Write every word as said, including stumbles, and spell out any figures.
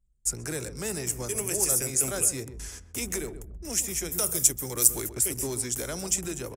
sunt grele. Management, bun, administrație, e greu. Nu știi ce, dacă începe un război peste douăzeci de ani, am muncit degeaba.